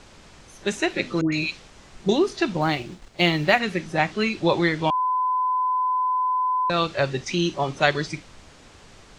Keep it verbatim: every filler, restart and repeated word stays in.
Specifically, who's to blame? And that is exactly what we're going to of the tea on cybersecurity.